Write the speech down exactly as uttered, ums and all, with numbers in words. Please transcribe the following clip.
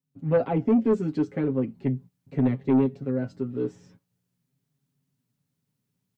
but I think this is just kind of like con- connecting it to the rest of this